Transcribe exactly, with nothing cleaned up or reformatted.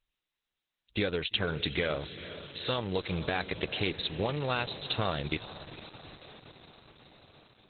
The others turned to go, some looking back at the capes one last time before